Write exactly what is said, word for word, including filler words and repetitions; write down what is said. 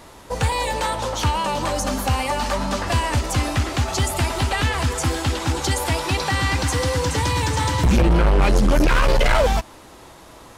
Hey, no, let's go now.